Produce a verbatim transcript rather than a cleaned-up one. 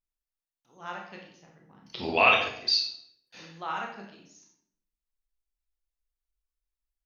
A lot of cookies, everyone. A lot of cookies. A lot of cookies.